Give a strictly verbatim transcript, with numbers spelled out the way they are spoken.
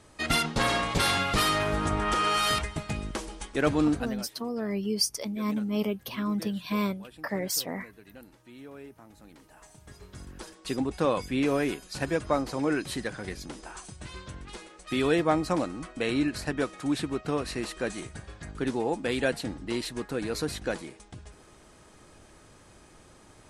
Tool installer used an animated counting hand cursor. 지금부터 브이오에이 새벽 방송을 시작하겠습니다. 브이오에이 방송은 매일 새벽 두 시부터 세 시까지, 그리고 매일 아침 네 시부터 여섯 시까지